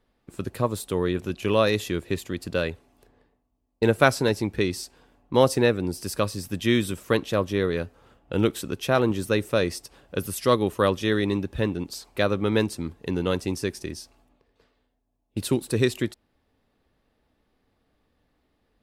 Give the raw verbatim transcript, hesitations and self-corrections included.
for the cover story of the July issue of History Today. In a fascinating piece, Martin Evans discusses the Jews of French Algeria and looks at the challenges they faced as the struggle for Algerian independence gathered momentum in the nineteen sixties. He talks to History